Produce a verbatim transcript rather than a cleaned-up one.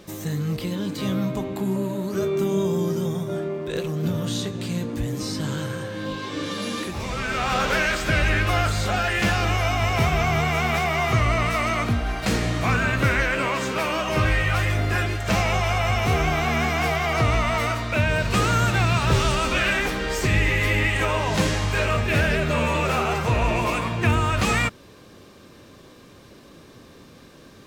Dicen que el tiempo cura todo, pero no sé qué pensar. Que vuela desde el más allá, al menos lo voy a intentar. Perdóname si yo te lo pierdo la voz.